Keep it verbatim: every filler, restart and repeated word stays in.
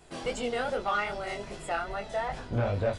Did you know the violin could sound like that? No, definitely.